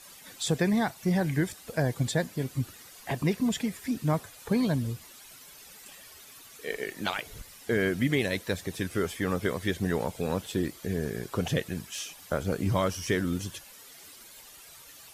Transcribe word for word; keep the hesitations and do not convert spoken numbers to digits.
Så den her, det her løft af kontanthjælpen, er den ikke måske fint nok på en eller anden måde? Øh, nej. Øh, vi mener ikke, der skal tilføres fire hundrede og femogfirs millioner kroner til øh, kontanthjælps, altså i højere sociale ydelser